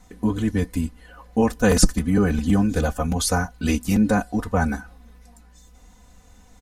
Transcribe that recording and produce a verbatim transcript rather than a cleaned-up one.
Ugly Betty, Horta escribió el guion de la famosa "Leyenda urbana".